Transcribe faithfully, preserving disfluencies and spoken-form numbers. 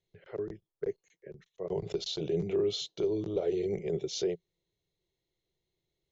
He hurried back and found the cylinders still lying in the same place.